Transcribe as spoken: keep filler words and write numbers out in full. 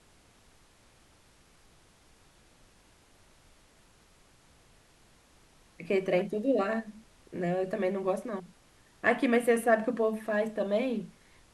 Aquele trem tudo lá. Não, eu também não gosto, não. Aqui, mas você sabe que o povo faz também?